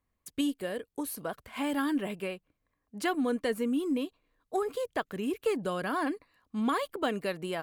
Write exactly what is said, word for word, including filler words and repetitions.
Speaker اس وقت حیران رہ گئے جب منتظمین نے ان کی تقریر کے دوران مائیک بند کر دیا۔